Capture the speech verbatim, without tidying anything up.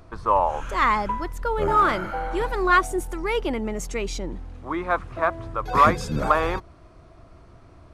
Resolved. Dad, what's going on? You haven't laughed since the Reagan administration. We have kept the bright flame